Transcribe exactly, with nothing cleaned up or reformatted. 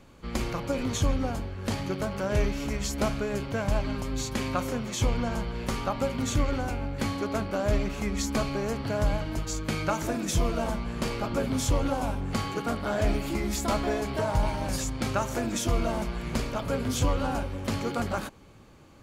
Τα παίρνεις όλα κι όταν τα έχεις τα πετάς. Τα θέλεις όλα, τα παίρνεις όλα κι όταν τα έχεις τα πετάς. Τα θέλεις όλα, τα παίρνεις όλα κι όταν τα έχεις τα πετάς. Τα θέλεις όλα, τα παίρνεις όλα κι όταν τα